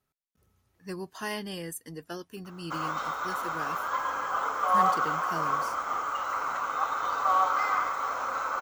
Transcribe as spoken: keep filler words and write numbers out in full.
They were pioneers in developing the medium of lithograph, printed in colors.